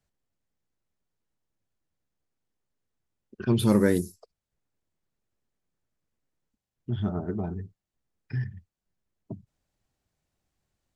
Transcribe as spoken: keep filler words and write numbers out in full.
خمسة وأربعين. عيب عليك.